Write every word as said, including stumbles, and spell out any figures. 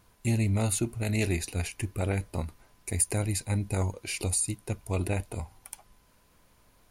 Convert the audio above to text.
Ili malsupreniris la ŝtupareton kaj staris antaŭ ŝlosita pordeto.